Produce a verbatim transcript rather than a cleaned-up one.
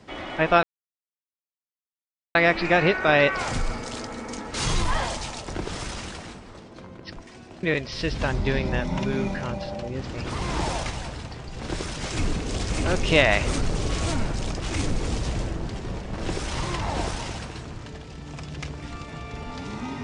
I thought I actually got hit by it. It's going to insist on doing that move constantly, isn't he? Okay.